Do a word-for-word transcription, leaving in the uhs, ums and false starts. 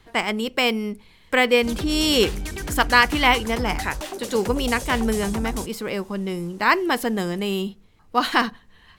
แต่อันนี้เป็นประเด็นที่สัปดาห์ที่แล้วอีกนั่นแหละค่ะจู่ๆก็มีนักการเมืองใช่ไหมของอิสราเอลคนหนึ่งดันมาเสนอในว่า